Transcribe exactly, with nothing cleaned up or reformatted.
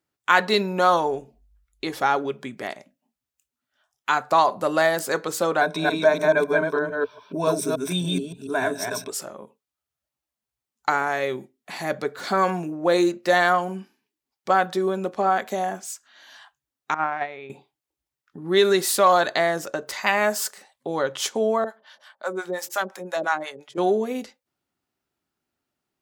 I didn't know if I would be back. I thought the last episode I did back in November was the last episode. I had become weighed down by doing the podcast. I really saw it as a task or a chore other than something that I enjoyed.